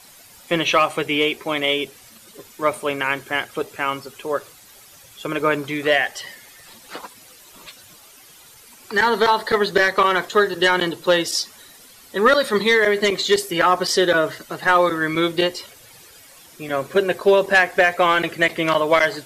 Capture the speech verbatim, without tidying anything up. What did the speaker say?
finish off with the eight point eight, roughly nine foot-pounds of torque. So I'm going to go ahead and do that. Now the valve cover's back on. I've torqued it down into place. And really from here, everything's just the opposite of, of how we removed it. You know, putting the coil pack back on and connecting all the wires.